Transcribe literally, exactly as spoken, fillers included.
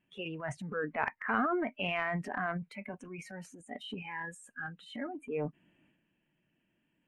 katie westenberg dot com and um, check out the resources that she has um, to share with you.